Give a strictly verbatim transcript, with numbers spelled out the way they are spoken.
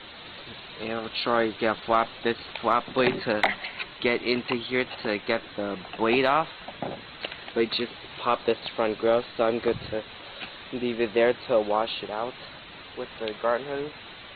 And I'll try to get flap this flap blade to get into here to get the blade off. But just pop this front grill, so I'm good to leave it there to wash it out with the garden hose.